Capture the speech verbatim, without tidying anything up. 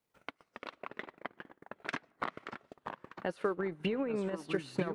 As for reviewing Mister Snow